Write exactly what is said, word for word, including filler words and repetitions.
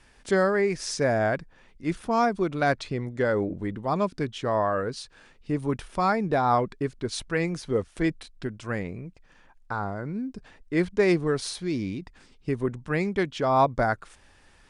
Jerry said if I would let him go with one of the jars, he would find out if the springs were fit to drink, and if they were sweet, he would bring the jar back.